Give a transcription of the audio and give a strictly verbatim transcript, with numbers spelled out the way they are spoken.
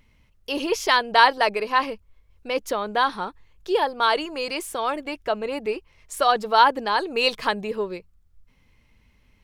ਇਹ ਸ਼ਾਨਦਾਰ ਲੱਗ ਰਿਹਾ ਹੈ! ਮੈਂ ਚਾਹੁੰਦਾ ਹਾਂ ਕੀ ਅਲਮਾਰੀ ਮੇਰੇ ਸੌਣ ਦੇ ਕਮਰੇ ਦੇ ਸੁਹਜਵਾਦ ਨਾਲ ਮੇਲ ਖਾਂਦੀ ਹੋਵੇ।